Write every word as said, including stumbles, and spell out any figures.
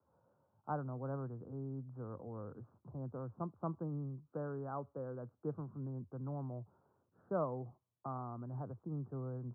I don't know, whatever it is, AIDS or, or cancer or some, something very out there that's different from the, the normal show, um, and it had a theme to it and